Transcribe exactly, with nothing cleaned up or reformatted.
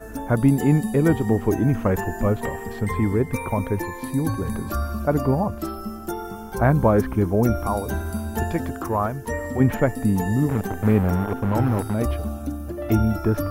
had been ineligible for any faithful post office since he read the contents of sealed letters at a glance, and by his clairvoyant powers detected crime, or in fact the movement of men and the phenomena of nature, at any distance.